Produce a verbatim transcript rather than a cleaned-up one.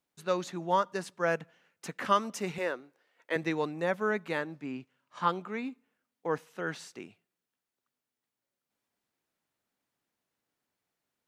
those who want this bread to come to him, and they will never again be hungry or thirsty.